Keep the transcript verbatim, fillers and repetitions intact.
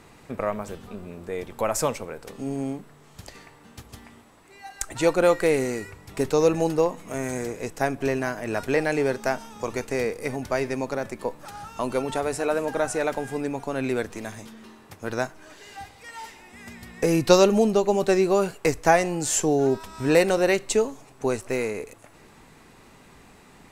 En programas de, del corazón, sobre todo. Mm. Yo creo que, que todo el mundo eh, está en, plena, en la plena libertad, porque este es un país democrático, aunque muchas veces la democracia la confundimos con el libertinaje, ¿verdad? Y todo el mundo, como te digo, está en su pleno derecho, pues de,